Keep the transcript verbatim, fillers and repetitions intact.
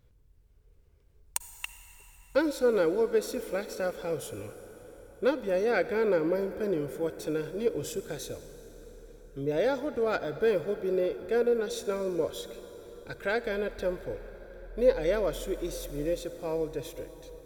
Ansa na wɔbɛsi Flagstaff House no, na beaeɛ a Ghana man mpanimfoɔ tena ne Osu Castle. Mbeaeɛ ahodoɔ a ɛbɛn hɔ bi ne Ghana National Mosque, Accra Ghana Temple ne Ayawaso East Municipal District.